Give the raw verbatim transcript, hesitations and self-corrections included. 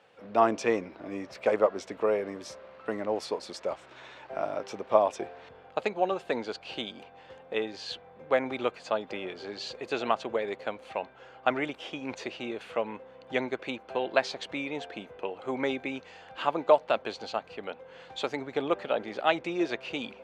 nineteen, and he gave up his degree and he was bringing all sorts of stuff uh, to the party. I think one of the things that's key is when we look at ideas is it doesn't matter where they come from. I'm really keen to hear from younger people, less experienced people who maybe haven't got that business acumen. So I think we can look at ideas. Ideas are key.